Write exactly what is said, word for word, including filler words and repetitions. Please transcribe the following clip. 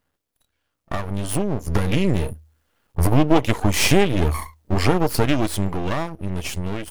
А внизу, в долине, в глубоких ущельях, уже воцарилась мгла и ночной